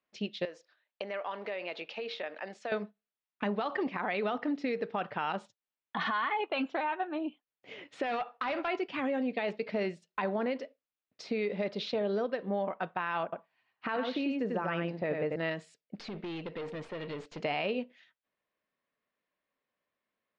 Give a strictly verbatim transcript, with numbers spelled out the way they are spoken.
teachers in their ongoing education. And so I welcome Carrie. Welcome to the podcast. Hi, thanks for having me. So I invited Carrie on, you guys, because I wanted to her to share a little bit more about how, how she's designed her business to be the business that it is today.